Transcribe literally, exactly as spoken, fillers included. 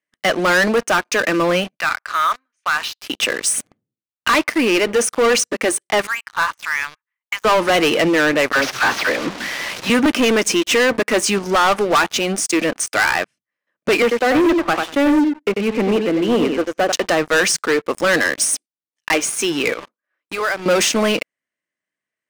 at learn with dr emily dot com slash teachers. I created this course because every classroom is already a neurodiverse classroom. You became a teacher because you love watching students thrive, but you're starting to question if you can meet the needs of such a diverse group of learners. I see you. You are emotionally